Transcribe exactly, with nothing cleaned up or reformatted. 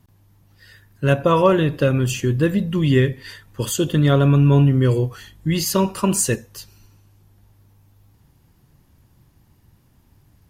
La parole est à Monsieur David Douillet, pour soutenir l'amendement numéro huit cent trente-sept.